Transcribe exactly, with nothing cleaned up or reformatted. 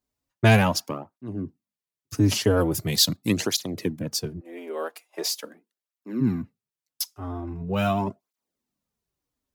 Matt Alsbaugh, mm-hmm. please share with me some interesting tidbits of New York history. Mm. Um, well,